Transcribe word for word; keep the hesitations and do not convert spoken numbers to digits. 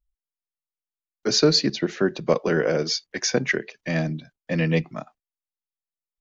Associates referred to Butler as "eccentric" and "an enigma".